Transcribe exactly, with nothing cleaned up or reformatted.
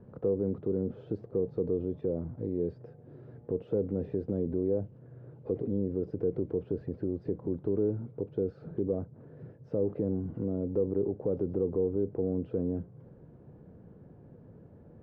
Kto wiem, którym wszystko co do życia jest potrzebne, się znajduje. Od uniwersytetu poprzez instytucje kultury, poprzez chyba całkiem dobry układ drogowy, połączenie